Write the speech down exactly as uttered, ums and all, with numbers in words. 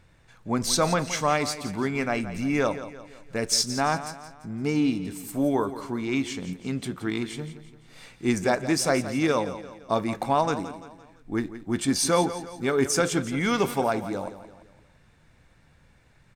When someone tries to bring an ideal that's not made for creation into creation, is that this ideal of equality, which is so, you know, it's such a beautiful ideal.